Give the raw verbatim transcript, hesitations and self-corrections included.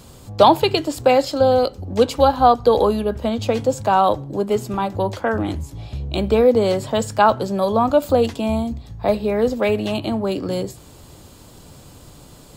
Don't forget the spatula, which will help the oil to penetrate the scalp with its microcurrents. And there it is. Her scalp is no longer flaking. Her hair is radiant and weightless.